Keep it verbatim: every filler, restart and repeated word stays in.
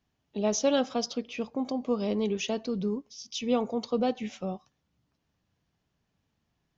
La seule infrastructure contemporaine est le château d'eau, situé en contrebas du fort.